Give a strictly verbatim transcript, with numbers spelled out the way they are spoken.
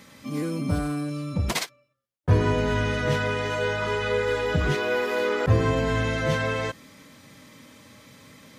Human.